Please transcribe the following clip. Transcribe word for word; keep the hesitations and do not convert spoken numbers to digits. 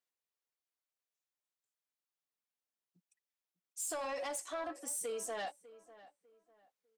So, as part of the Caesar